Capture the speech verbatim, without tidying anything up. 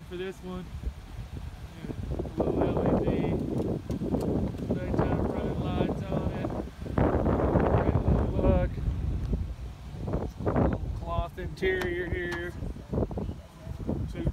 For this one, a little L E D, daytime running lights on it. Great little look. Little cloth interior here.